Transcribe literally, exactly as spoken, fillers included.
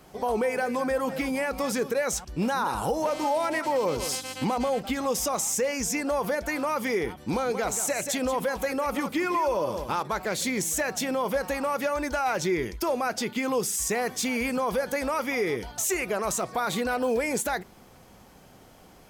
Palmeira número quinhentos e três, na Rua do Ônibus. Mamão quilo só seis reais e noventa e nove centavos. Manga sete reais e noventa e nove centavos o quilo. Abacaxi sete reais e noventa e nove centavos a unidade. Tomate quilo sete reais e noventa e nove centavos. Siga nossa página no Instagram.